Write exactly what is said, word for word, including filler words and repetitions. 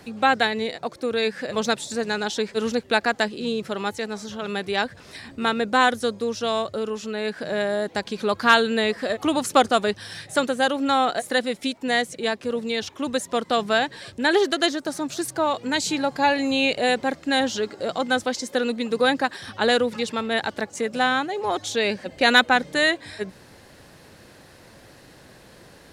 badań, o których można przeczytać na naszych różnych plakatach i informacjach na social mediach. Mamy bardzo dużo różnych e, takich lokalnych klubów sportowych. Są to zarówno strefy fitness, jak również kluby sportowe. Należy dodać, że to są wszystko nasi lokalni partnerzy od nas właśnie z terenu gminy Dugołęka, ale również mamy atrakcje dla najmłodszych. Piana party,